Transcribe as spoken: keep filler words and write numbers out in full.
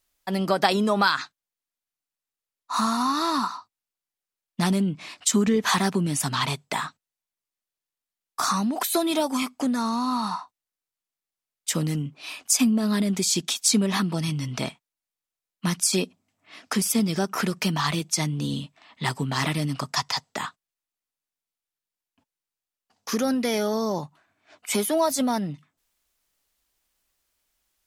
하는 거다, 이놈아. 아, 나는 조를 바라보면서 말했다. 감옥선이라고 했구나. 조는 책망하는 듯이 기침을 한 번 했는데 마치 글쎄 내가 그렇게 말했잖니 라고 말하려는 것 같았다. 그런데요, 죄송하지만